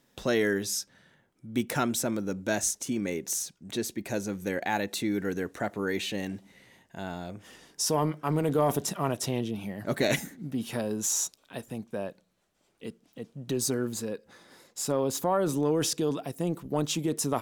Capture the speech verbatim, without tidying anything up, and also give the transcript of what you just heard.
players become some of the best teammates just because of their attitude or their preparation. Um, so I'm I'm going to go off a t- on a tangent here. Okay. Because I think that it it deserves it. So as far as lower skilled, I think once you get to the